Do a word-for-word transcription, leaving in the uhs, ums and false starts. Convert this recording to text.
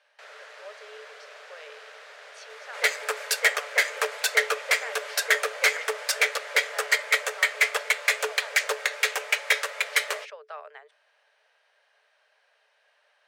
受到男。